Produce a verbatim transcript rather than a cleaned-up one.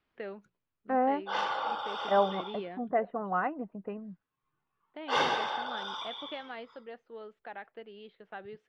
Então, não é. sei, não sei se é um, poderia. É um teste online, assim, tem? Tem, tem teste online. É porque é mais sobre as suas características, sabe?